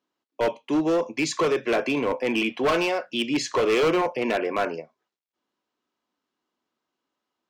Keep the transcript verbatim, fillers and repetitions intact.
Obtuvo disco de platino en Lituania y disco de oro en Alemania.